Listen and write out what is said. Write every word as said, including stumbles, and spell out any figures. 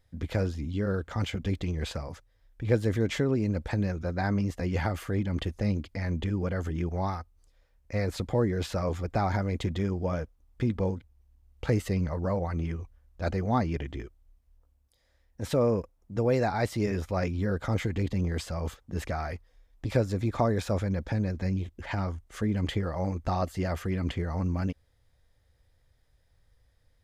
because you're contradicting yourself. Because if you're truly independent, then that means that you have freedom to think and do whatever you want and support yourself without having to do what people placing a role on you that they want you to do. And so the way that I see it is like you're contradicting yourself, this guy, because if you call yourself independent, then you have freedom to your own thoughts, you have freedom to your own money.